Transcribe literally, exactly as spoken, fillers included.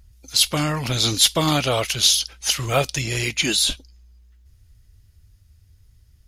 The spiral has inspired artists throughout the ages.